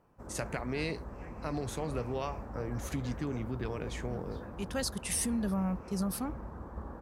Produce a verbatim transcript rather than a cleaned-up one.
Ça permet, à mon sens, d'avoir une fluidité au niveau des relations. Et toi, est-ce que tu fumes devant tes enfants ?